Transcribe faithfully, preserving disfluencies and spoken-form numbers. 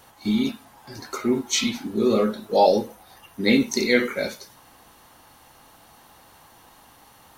He and Crew Chief Willard Wall named the aircraft.